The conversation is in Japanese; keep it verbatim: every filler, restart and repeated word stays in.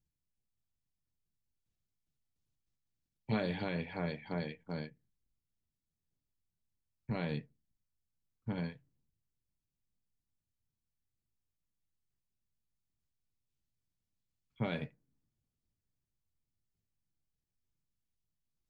はいはいはいはいはい。はい。はい。はい。